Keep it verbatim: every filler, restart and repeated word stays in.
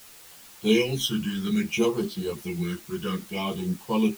They also do the majority of the work regarding quality